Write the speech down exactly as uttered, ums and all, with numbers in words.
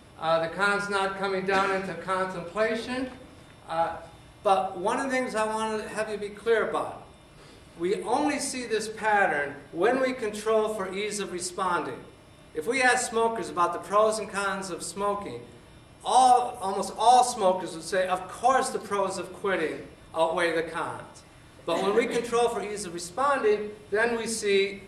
Uh, the Khan's not coming down into contemplation. Uh, but one of the things I want to have you be clear about, we only see this pattern when we control for ease of responding. If we ask smokers about the pros and cons of smoking, all, almost all smokers would say, of course the pros of quitting outweigh the cons. But when we control for ease of responding, then we see